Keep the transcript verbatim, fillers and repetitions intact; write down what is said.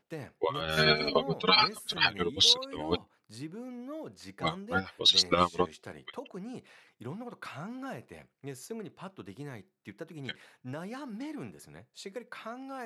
点、目標を وتروح レッス تروح ン على で الجروب いろい الستة موجود ろ自分の時間で رايح بص 練 السلام 習したり、特にいろんなこと考えて、ね、すぐにパッとできないって言った時に悩めるんですね。しっかり考え